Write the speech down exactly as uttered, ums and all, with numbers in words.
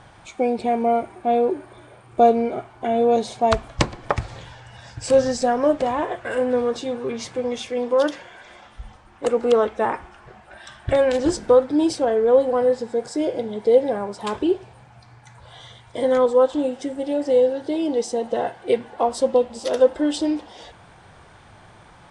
screen camera. I button iOS five. So just download that, and then once you respring your springboard, it'll be like that. And this bugged me, so I really wanted to fix it, and I did, and I was happy. And I was watching YouTube videos the other day, and they said that it also bugged this other person.